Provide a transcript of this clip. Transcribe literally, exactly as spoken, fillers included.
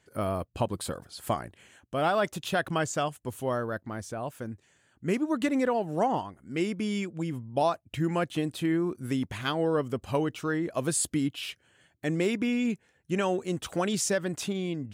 uh, public service. Fine. But I like to check myself before I wreck myself. And maybe we're getting it all wrong. Maybe we've bought too much into the power of the poetry of a speech. And maybe, you know, in twenty seventeen,